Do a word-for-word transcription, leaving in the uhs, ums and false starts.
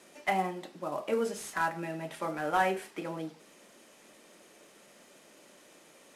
And, well, it was a sad moment for my life. The only